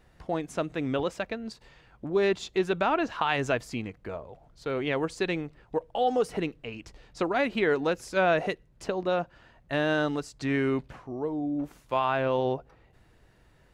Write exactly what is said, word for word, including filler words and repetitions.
point something milliseconds, which is about as high as I've seen it go. So yeah, we're sitting, we're almost hitting eight. So right here, let's uh, hit tilde and let's do profile